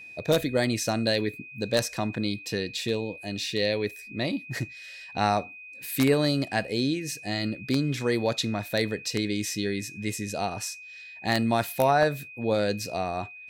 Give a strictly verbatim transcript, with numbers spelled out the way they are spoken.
a perfect rainy Sunday with the best company to chill and share with me. uh, feeling at ease and binge rewatching my favorite T V series, This Is Us. And my five words are